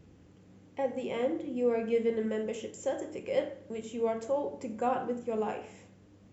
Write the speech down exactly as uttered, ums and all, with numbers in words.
At the end you are given a membership certificate which you are told to guard with your life